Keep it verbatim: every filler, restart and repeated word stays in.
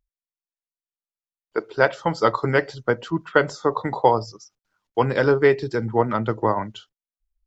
The platforms are connected by two transfer concourses, one elevated and one underground.